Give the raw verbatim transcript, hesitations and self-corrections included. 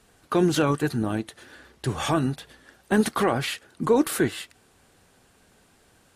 comes out at night to hunt and crush goldfish.